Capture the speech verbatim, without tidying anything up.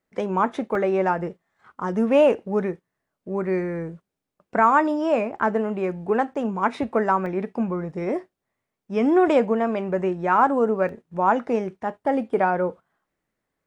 இதை மாற்றிக்கொள்ள இயலாது. அதுவே ஒரு ஒரு பிராணியே அதனுடைய குணத்தை மாற்றிக்கொள்ளாமல் இருக்கும் பொழுது, என்னுடைய குணம் என்பது யார் ஒருவர் வாழ்க்கையில் தத்தளிக்கிறாரோ